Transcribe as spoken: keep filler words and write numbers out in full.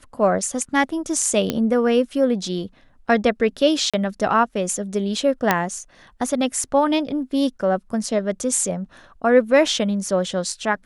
of course, has nothing to say in the way of eulogy or deprecation of the office of the leisure class as an exponent and vehicle of conservatism or reversion in social structure.